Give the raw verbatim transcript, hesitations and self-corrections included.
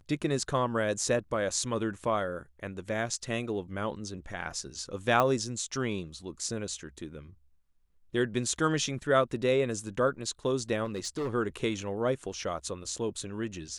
Dick and his comrades sat by a smothered fire, and the vast tangle of mountains and passes, of valleys and streams, looked sinister to them. There had been skirmishing throughout the day, and as the darkness closed down, they still heard occasional rifle shots on the slopes and ridges.